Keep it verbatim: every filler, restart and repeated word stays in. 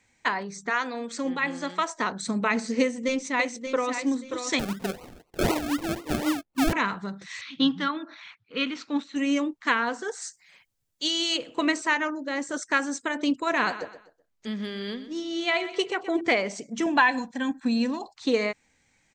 tá? Não são uhum. bairros afastados, são bairros residenciais, residenciais próximos do centro. Morava. Então, eles construíam casas e começaram a alugar essas casas para temporada. Uhum. E aí, o que que acontece? De um bairro tranquilo, que é